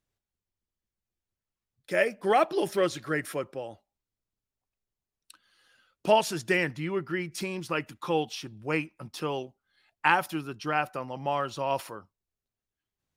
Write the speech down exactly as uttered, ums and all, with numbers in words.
Okay? Garoppolo throws a great football. Paul says, Dan, do you agree teams like the Colts should wait until after the draft on Lamar's offer